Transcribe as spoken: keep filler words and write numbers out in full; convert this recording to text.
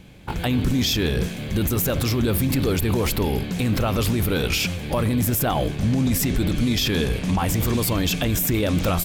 Em Peniche, de dezassete de julho a vinte e dois de agosto. Entradas livres. Organização Município de Peniche. Mais informações em cm